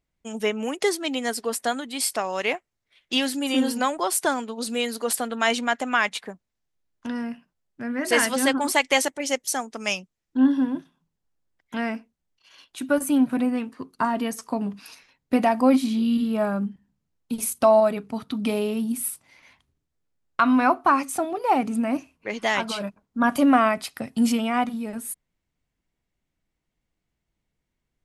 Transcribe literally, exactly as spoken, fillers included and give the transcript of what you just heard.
ver muitas meninas gostando de história e os meninos Sim, não gostando, os meninos gostando mais de matemática. é, é Não sei se verdade, você aham. consegue ter essa percepção também. Uhum, é. Tipo assim, por exemplo, áreas como pedagogia, história, português, a maior parte são mulheres, né? Verdade. Agora, matemática, engenharias,